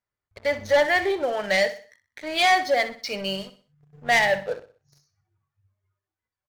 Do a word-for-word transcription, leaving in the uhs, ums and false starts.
It is generally known as Triagantini marble.